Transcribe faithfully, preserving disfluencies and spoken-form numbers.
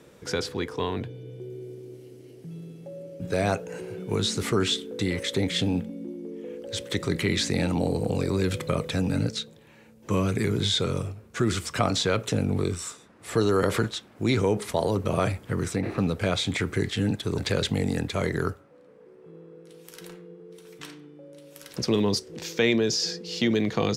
successfully cloned. That was the first de-extinction. In this particular case, the animal only lived about ten minutes, but it was uh, proof of concept, and with further efforts, we hope, followed by everything from the passenger pigeon to the Tasmanian tiger. It's one of the most famous human-caused